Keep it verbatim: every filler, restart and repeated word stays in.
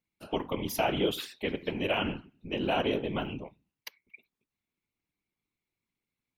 por comisarios que dependerán del área de mando.